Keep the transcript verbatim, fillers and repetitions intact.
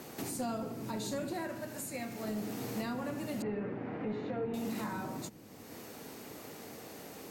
So I showed you how to put the sample in. Now what I'm going to do is show you how to